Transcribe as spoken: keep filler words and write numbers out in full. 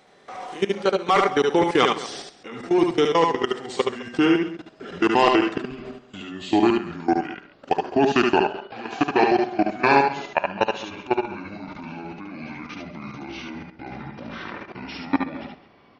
Une telle marque de confiance impose d'énormes responsabilités et demande des cris qui ne sauraient divulguer. Par conséquent, je sais dans votre confiance en acceptant de vous représenter aux élections présidentielles l'année prochaine.